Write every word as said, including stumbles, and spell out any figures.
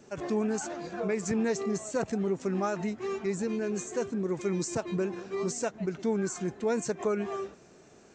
تونس ما يلزمناش نستثمروا في الماضي، يلزمنا نستثمروا في المستقبل، مستقبل تونس للتوانسه الكل.